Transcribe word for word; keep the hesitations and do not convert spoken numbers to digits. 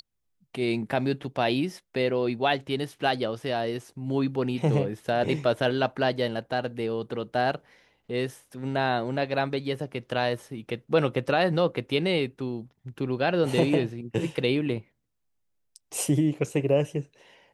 que en cambio tu país, pero igual tienes playa, o sea, es muy bonito estar y pasar la playa en la tarde o trotar. Es una, una gran belleza que traes y que, bueno, que traes, no, que tiene tu, tu lugar donde vives. Es increíble. Sí, José, gracias.